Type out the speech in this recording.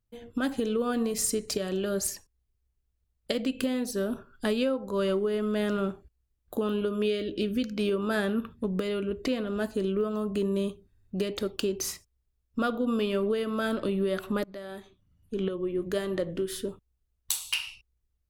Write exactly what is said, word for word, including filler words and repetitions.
ma kilwongo ni City Alos. Eddy Kenzo aye ogoyo wer meno kun lumyel i vidio man obedo lutino ma kilwongogi ni Ghetto Kids ma gumiyo wer man oywek mada i lobo Uganda ducu.